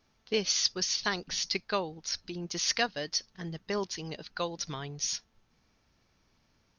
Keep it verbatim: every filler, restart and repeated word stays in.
This was thanks to gold being discovered and the building of gold mines.